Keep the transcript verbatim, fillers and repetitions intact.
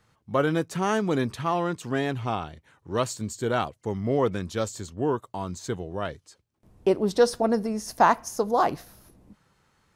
But in a time when intolerance ran high, Rustin stood out for more than just his work on civil rights. It was just one of these facts of life.